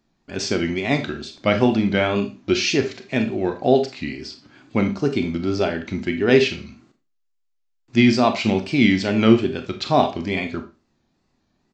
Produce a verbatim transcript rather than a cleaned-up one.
as setting the anchors by holding down the Shift and or Alt keys when clicking the desired configuration. These optional keys are noted at the top of the anchor.